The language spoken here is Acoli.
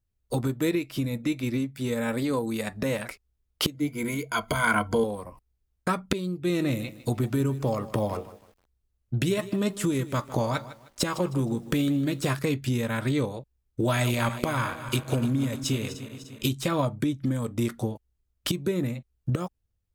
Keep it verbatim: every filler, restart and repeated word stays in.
obedo i kine digri pyeraryo wiye adek ki digri apar aboro. Ka piny bene obedo pol pol. Byek me chwe pa kot chako duogo piny me chake i pyeraryo wa i apar i kom mia acel i cawa abic me odiko ki bene dok